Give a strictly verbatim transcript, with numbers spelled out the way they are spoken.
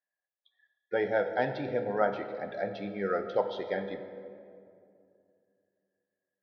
They have anti-hemorrhagic and anti-neurotoxic, anti